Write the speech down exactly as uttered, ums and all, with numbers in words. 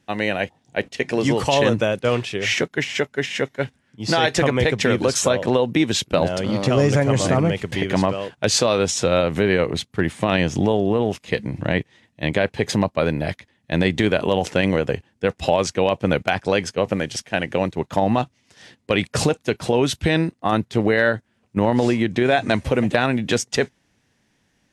on me, and I, I tickle his you little chin. You call it that, don't you? Shooka, shooka, shooka. You no, I took a picture. A it looks belt. like a little Beavis belt. No, you uh, tell him to on your stomach. Make a Beavis him up. Belt. I saw this uh, video. It was pretty funny. It's a little little kitten, right? And a guy picks him up by the neck, and they do that little thing where they their paws go up and their back legs go up, and they just kind of go into a coma. But he clipped a clothespin onto where normally you do that, and then put him down, and he just tipped